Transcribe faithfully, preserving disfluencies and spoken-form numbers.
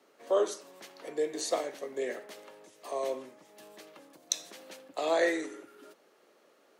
first and then decide from there. Um, I